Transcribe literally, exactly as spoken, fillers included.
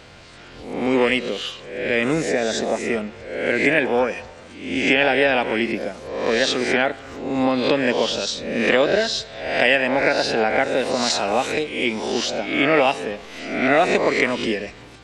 muy bonitos, que denuncian la situación, pero tiene el B O E y tiene la guía de la política. Podría solucionar un montón de cosas, entre otras, que haya demócratas en la cárcel de forma salvaje e injusta. Y no lo hace. Y no lo hace porque no quiere.